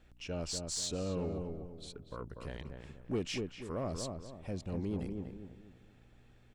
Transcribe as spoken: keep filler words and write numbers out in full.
Just so, said Barbicane, which, for us, has no meaning.